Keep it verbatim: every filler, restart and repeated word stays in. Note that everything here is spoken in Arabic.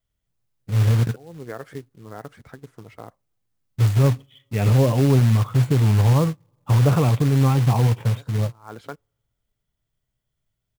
لان هو ما بيعرفش ما بيعرفش يتحكم في مشاعره. بالظبط. يعني هو اول ما خسر وانهار، هو دخل على طول انه عايز يعوض في نفس الوقت. علشان